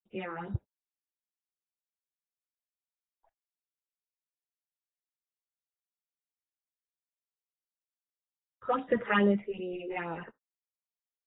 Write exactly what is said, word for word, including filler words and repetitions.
Yeah. Hospitality, yeah.